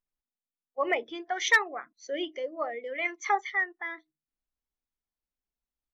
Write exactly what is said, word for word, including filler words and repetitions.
我每天都上网，所以给我流量蹭蹭吧。